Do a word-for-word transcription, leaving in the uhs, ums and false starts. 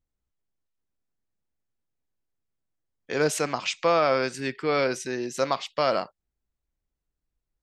Et ben ça marche pas, euh, c'est quoi? C'est, ça marche pas là.